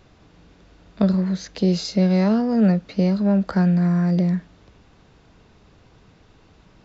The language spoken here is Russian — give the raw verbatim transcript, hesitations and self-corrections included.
русские сериалы на первом канале